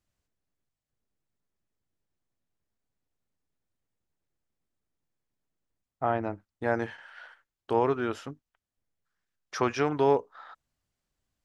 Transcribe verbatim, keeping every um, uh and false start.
Aynen. Yani doğru diyorsun. Çocuğum da o